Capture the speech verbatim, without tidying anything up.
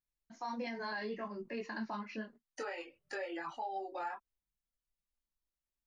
方便的一种备餐方式。对对，然后我